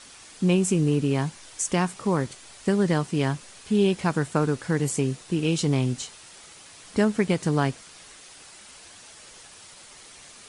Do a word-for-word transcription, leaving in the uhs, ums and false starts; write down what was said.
Maisie Media, Staff Court, Philadelphia, P A. Cover photo courtesy, The Asian Age. Don't forget to like,